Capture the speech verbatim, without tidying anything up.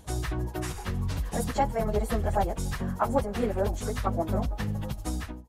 Распечатываем или рисуем трафарет, обводим гелевой ручкой по контуру.